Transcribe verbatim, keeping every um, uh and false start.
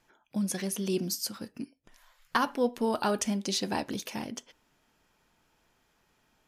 unseres Lebens zu rücken. Apropos authentische Weiblichkeit.